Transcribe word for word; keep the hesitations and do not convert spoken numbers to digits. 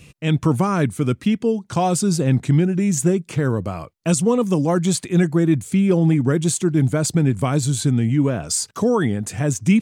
and provide for the people, causes, and communities they care about. As one of the largest integrated fee-only registered investment advisors in the U S, Corient has deep